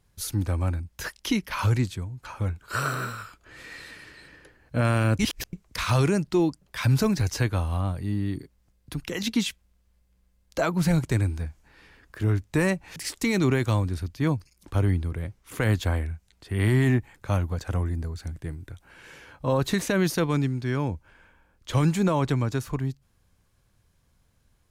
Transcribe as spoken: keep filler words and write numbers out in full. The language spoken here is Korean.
좋습니다만은 특히 가을이죠. 가을. 아, 이 가을은 또 감성 자체가 이 좀 깨지기 쉽다고 생각되는데 그럴 때 스팅의 노래 가운데서도요. 바로 이 노래 Fragile 제일 가을과 잘 어울린다고 생각됩니다. 어, 칠삼일사 번님도요. 전주 나오자마자 소름이